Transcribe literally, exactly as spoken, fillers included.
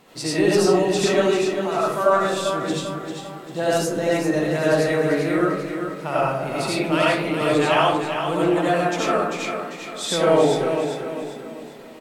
You see, it isn't a little chilly uh, furnace or just does the things that it does every year. Uh, it seems like it goes out when we're at church. So,